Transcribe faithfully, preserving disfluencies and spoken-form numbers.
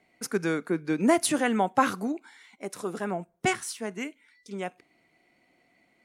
que de, que de naturellement, par goût, être vraiment persuadé qu'il n'y a